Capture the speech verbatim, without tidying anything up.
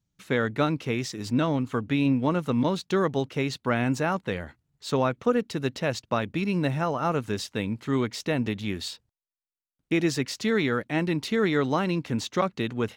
Fair gun case is known for being one of the most durable case brands out there, so I put it to the test by beating the hell out of this thing through extended use. It is exterior and interior lining constructed with